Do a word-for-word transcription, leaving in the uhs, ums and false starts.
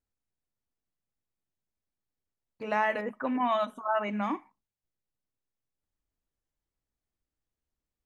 Claro, es como suave, ¿no?